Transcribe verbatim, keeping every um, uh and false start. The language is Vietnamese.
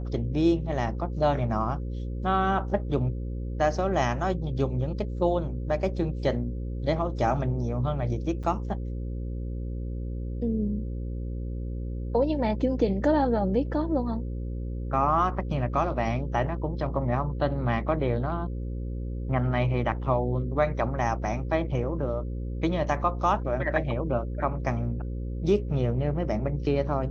trình viên hay là coder này nọ, nó ít dùng, đa số là nó dùng những cái tool ba cái chương trình để hỗ trợ mình nhiều hơn là việc viết code đó. Ừ. Ủa nhưng mà chương trình có bao gồm viết code luôn không? Có, tất nhiên là có rồi bạn, tại nó cũng trong công nghệ thông tin mà. Có điều nó ngành này thì đặc thù, quan trọng là bạn phải hiểu được, kiểu như người ta có code rồi bạn phải hiểu được, không cần viết nhiều như mấy bạn bên kia thôi.